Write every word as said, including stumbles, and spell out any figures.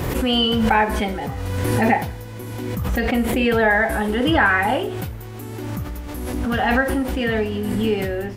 Takes me five to ten minutes. Okay, so concealer under the eye. Whatever concealer you use,